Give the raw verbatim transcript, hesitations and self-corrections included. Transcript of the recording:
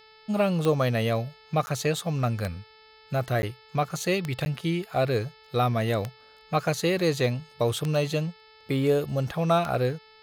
गोबां रां जमायनायाव माखासे सम नांगोन, नाथाय माखासे बिथांखि आरो लामायाव माखासे रेजें बावसोमनायजों बेयो मोनथावना आरो